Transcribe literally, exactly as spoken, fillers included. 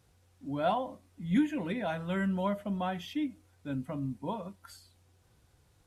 Well, usually I learn more from my sheep than from books.